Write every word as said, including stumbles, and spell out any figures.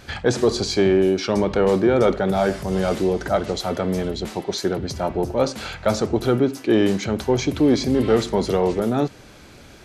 ეს პროცესი შრომატევადია, რადგან iPhone-ი ადვილად კარგავს ადამიანებზე ფოკუსირების დაბლოკვას, განსაკუთრებით კი იმ შემთხვევაში, თუ ისინი ბევრს მოძრაობენ.